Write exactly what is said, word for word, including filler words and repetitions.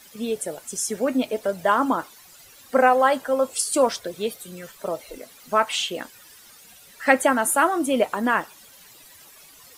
ответила. И сегодня эта дама пролайкала все, что есть у нее в профиле. Вообще. Хотя на самом деле она